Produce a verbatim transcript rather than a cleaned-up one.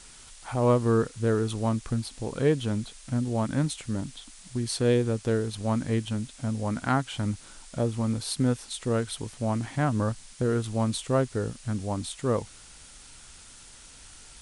However, there is one principal agent and one instrument. We say that there is one agent and one action, as when the smith strikes with one hammer, there is one striker and one stroke.